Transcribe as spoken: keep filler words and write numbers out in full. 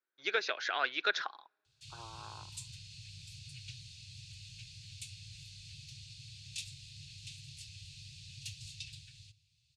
一个小时啊，一个场啊。